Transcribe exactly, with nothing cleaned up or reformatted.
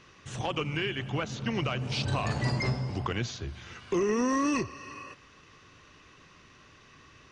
Fredonner l'équation d'Einstein. Vous connaissez. Euh